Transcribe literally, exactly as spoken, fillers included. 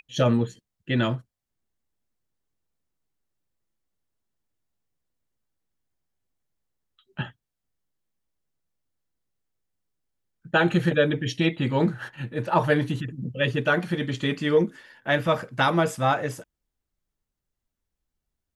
schauen muss. Genau. Danke für deine Bestätigung. Jetzt, auch wenn ich dich jetzt unterbreche, danke für die Bestätigung. Einfach, damals war es